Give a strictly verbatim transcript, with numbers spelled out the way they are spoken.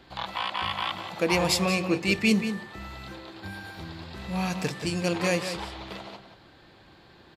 Apakah dia masih mengikuti Ipin? Wah, tertinggal guys.